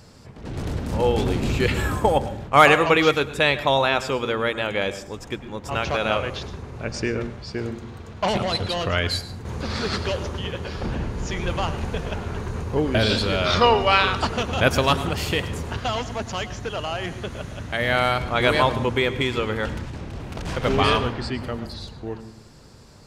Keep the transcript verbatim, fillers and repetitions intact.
Holy shit. All right, everybody with a tank, haul ass over there right now, guys. Let's get, let's I'm knock that out. Damaged. I see them, see them. Oh Jesus my god. Christ. got you. Seen the back. Holy that shit. Is, uh, oh wow. That's a lot of shit. How's my tank still alive? I, uh, I got multiple B M Ps over here. I have a bomb. I can see coming to support.